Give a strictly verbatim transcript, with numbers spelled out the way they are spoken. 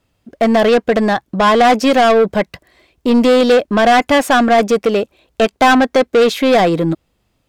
എന്നറിയപ്പെടുന്ന ബാലാജി റാവു ഭട്ട് ഇന്ത്യയിലെ മറാഠാ സാമ്രാജ്യത്തിലെ എട്ടാമത്തെ പേഷ്വയായിരുന്നു.